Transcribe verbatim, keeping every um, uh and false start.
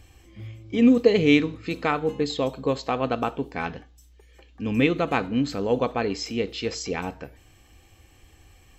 E no terreiro ficava o pessoal que gostava da batucada. No meio da bagunça logo aparecia a tia Seata.